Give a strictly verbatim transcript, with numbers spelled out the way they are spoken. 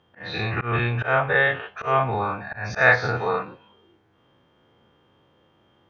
including trumpet, trombone, and saxophone.